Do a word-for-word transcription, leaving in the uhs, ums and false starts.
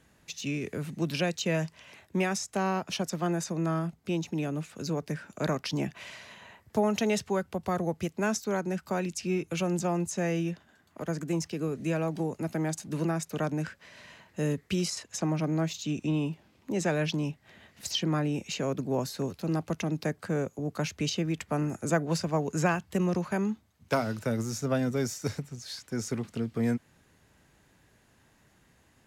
W budżecie miasta szacowane są na pięć milionów złotych rocznie. Połączenie spółek poparło piętnastu radnych koalicji rządzącej oraz Gdyńskiego Dialogu, natomiast dwunastu radnych PiS, Samorządności i Niezależni wstrzymali się od głosu. To na początek Łukasz Piesiewicz, pan zagłosował za tym ruchem? Tak, tak, zdecydowanie to jest, to jest ruch, który powinien